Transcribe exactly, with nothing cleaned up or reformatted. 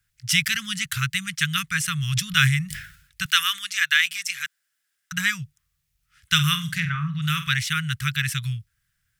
जेकर मुंहिंजे खाते में चङा पैसा मौजूद आहिनि त तव्हां मुंहिंजी अदायगीअ जी हद वधायो। तव्हां मूंखे राह गुनाह परेशान नथा करे सघो।